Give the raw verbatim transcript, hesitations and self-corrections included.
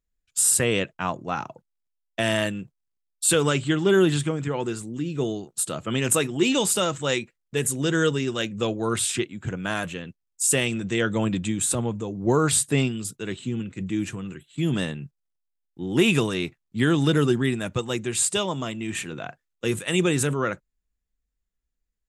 say it out loud. And so like you're literally just going through all this legal stuff. I mean, it's like legal stuff like that's literally like the worst shit you could imagine, saying that they are going to do some of the worst things that a human could do to another human legally. You're literally reading that, but like there's still a minutia to that. Like if anybody's ever read a